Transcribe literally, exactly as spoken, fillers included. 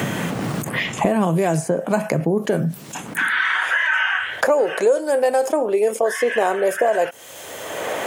Här har vi alltså Rackarporten. Kråklunden, den har troligen fått sitt namn efter alla